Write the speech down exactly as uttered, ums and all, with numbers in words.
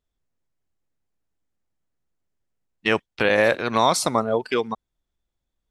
Eu pré... Nossa, mano, é o que eu